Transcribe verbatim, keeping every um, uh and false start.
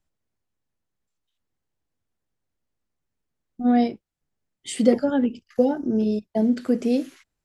Ouais, je suis d'accord avec toi, mais d'un autre côté.